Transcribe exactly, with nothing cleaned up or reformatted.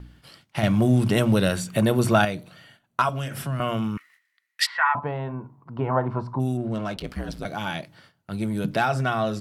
had moved in with us. And it was like, I went from shopping, getting ready for school when like your parents was like, all right, I'm giving you a thousand dollars,